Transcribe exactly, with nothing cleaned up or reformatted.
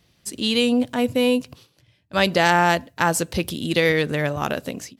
eating, I think. My dad, as a picky eater, there are a lot of things he